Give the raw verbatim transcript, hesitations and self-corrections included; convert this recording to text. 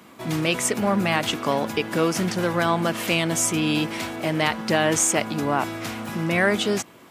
makes it more magical. It goes into the realm of fantasy, and that does set you up. Marriages